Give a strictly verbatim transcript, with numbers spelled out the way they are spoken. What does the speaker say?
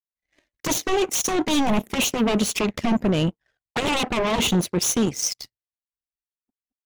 Despite still being an officially registered company, all operations were ceased.